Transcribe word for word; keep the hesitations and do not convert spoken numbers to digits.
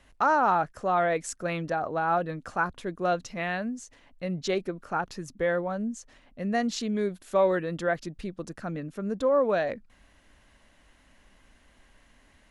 "Ah!" Clara exclaimed out loud and clapped her gloved hands, and Jacob clapped his bare ones, and then she moved forward and directed people to come in from the doorway.